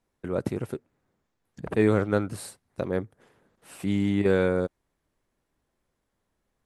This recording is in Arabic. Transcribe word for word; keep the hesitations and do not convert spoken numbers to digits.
دلوقتي رف- ثيو هرنانديز. تمام. في